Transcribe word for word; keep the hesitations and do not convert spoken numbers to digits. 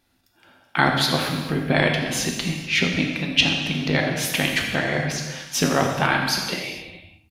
Arabs often prepared in the city, shopping and chanting their strange prayers several times a day.